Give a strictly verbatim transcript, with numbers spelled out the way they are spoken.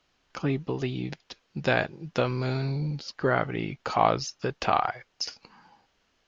Clay believed that the Moon's gravity caused the tides.